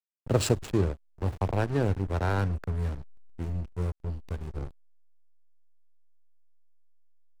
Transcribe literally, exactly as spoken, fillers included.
Recepció. La ferralla arribarà en camions fins a Contenidors.